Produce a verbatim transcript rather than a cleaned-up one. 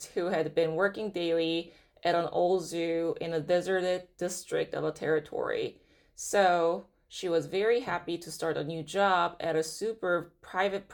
who had been working daily at an old zoo in a deserted district of a territory. So she was very happy to start a new job at a super private